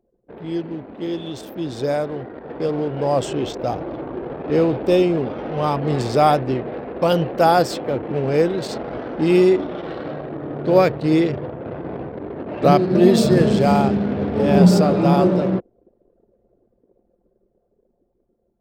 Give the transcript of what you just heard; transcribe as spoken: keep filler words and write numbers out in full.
aquilo que eles fizeram pelo nosso estado. Eu tenho uma amizade fantástica com eles e estou aqui para prestigiar essa data